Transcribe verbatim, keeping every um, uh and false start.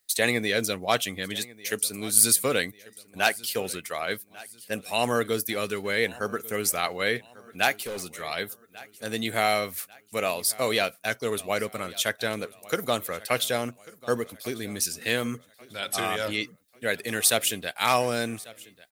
standing in the end zone watching him. He just trips and loses his footing, and that kills a drive. Then Palmer goes the other way, and Herbert throws that way, and that kills a drive. And then you have, what else? Oh, yeah, Eckler was wide open on a check down that could have gone for a touchdown. Herbert completely misses him. That too, yeah. Um, he, right, the interception to Allen.